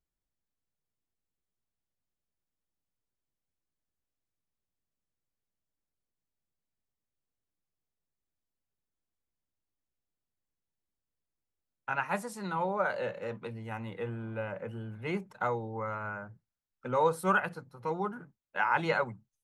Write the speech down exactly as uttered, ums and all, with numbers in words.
انا حاسس ان هو آه، آه، يعني ال- الريت او آه، اللي هو سرعة التطور عالية قوي.